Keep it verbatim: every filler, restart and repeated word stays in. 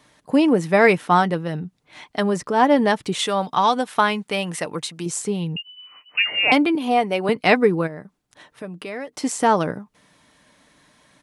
Queen was very fond of him and was glad enough to show him all the fine things that were to be seen. Hand in hand they went everywhere, from garret to cellar.